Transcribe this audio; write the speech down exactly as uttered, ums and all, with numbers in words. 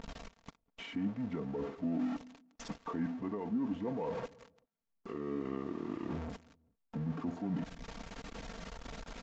Şey diyeceğim bak, bu kayıtları alıyoruz ama ee, mikrofon